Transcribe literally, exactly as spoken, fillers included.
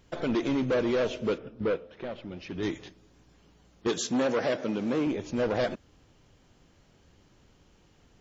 happened to anybody else but, but Councilman Shadid. It's never happened to me. It's never happened